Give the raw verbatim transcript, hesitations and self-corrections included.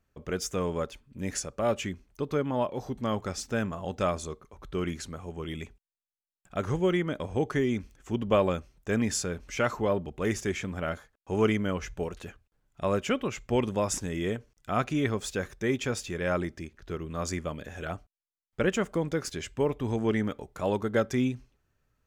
predstavovať. Nech sa páči, toto je malá ochutnávka z tém a otázok, o ktorých sme hovorili. Ak hovoríme o hokeji, futbale, tenise, šachu alebo PlayStation hrách, hovoríme o športe. Ale čo to šport vlastne je a aký je jeho vzťah k tej časti reality, ktorú nazývame hra? Prečo v kontexte športu hovoríme o Call of Duty,